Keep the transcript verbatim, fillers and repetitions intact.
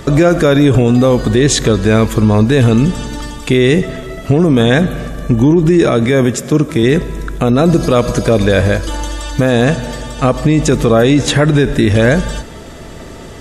आग्याकारी होने का उपदेश करदियां फरमाउंदे हन कि हुण मैं गुरु की आग्या विच तुर के आनंद प्राप्त कर लिया है। मैं अपनी चतुराई छड़ देती है